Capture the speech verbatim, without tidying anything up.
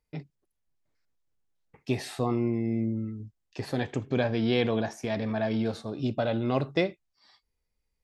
que son, que son estructuras de hielo, glaciares maravillosos. Y para el norte